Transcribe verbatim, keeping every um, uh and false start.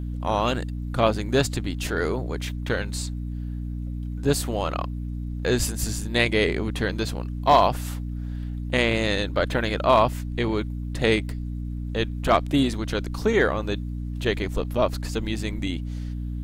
on, causing this to be true, which turns this one off. Since this is NAND gate, it would turn this one off, and by turning it off, it would take it drop these, which are the clear on the J K flip-flops, because I'm using the